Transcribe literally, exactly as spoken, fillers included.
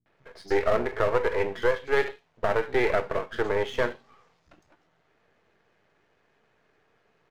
they uncovered the interest rate parity approximation.